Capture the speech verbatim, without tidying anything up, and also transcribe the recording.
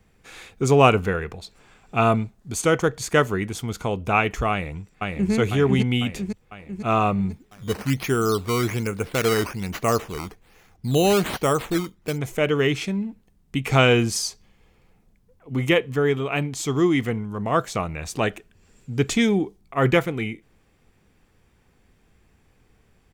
There's a lot of variables. Um, the Star Trek Discovery, this one was called Die Trying. Mm-hmm. So here we meet um, the future version of the Federation and Starfleet. More Starfleet than the Federation, because we get very little, and Saru even remarks on this, like, the two are definitely